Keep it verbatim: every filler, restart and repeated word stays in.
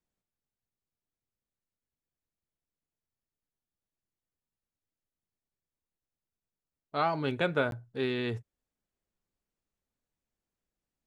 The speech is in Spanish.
Ah, me encanta. Eh,